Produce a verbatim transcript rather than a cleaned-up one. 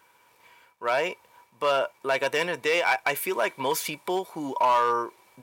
right? But like at the end of the day, I, I feel like most people who are